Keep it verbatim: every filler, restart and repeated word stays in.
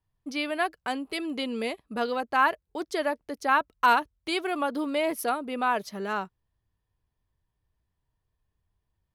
जीवनक अन्तिम दिनमे भगवतार उच्च रक्तचाप आ तीव्र मधुमेह सँ बीमार छलाह।